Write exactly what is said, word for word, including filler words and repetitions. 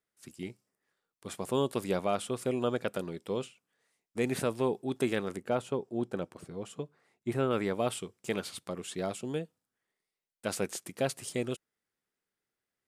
Προσπαθώ να το διαβάσω, θέλω να είμαι κατανοητός. Δεν ήρθα εδώ ούτε για να δικάσω, ούτε να αποθεώσω. Ήρθα να διαβάσω και να σας παρουσιάσουμε τα στατιστικά στοιχεία ενός